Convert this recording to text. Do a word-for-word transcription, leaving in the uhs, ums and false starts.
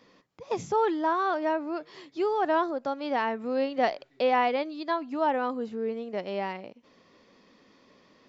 that is so loud you are rude you are the one who told me that I'm ruining the A I then you now you are the one who's ruining the A I